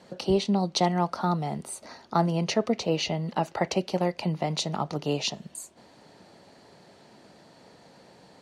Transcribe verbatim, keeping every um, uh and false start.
occasional general comments on the interpretation of particular convention obligations.